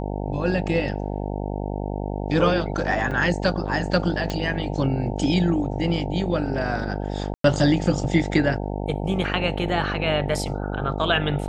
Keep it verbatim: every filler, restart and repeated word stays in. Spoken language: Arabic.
بقول لك ايه؟ ايه قول لي. رايك؟ يعني عايز تاكل عايز تاكل اكل يعني يكون تقيل والدنيا دي، ولا ولا تخليك في الخفيف كده؟ اديني حاجة كده، حاجة دسمة. انا طالع من